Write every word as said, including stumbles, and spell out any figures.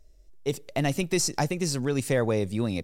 if, and I think this, I think this is a really fair way of viewing it,